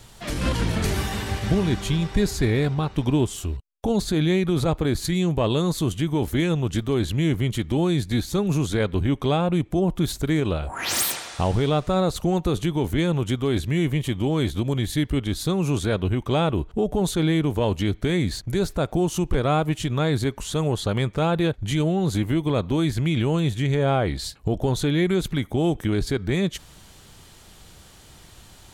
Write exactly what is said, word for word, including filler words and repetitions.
Boletim T C E Mato Grosso. Conselheiros apreciam balanços de governo de dois mil e vinte e dois de São José do Rio Claro e Porto Estrela. Ao relatar as contas de governo de dois mil e vinte e dois do município de São José do Rio Claro, o conselheiro Valdir Teis destacou superávit na execução orçamentária de onze vírgula dois milhões de reais. O conselheiro explicou que o excedente